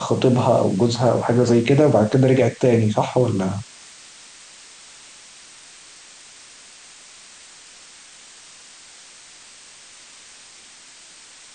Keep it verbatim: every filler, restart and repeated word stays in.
خطيبها او جوزها او حاجه زي كده، وبعد كده رجعت تاني، صح ولا؟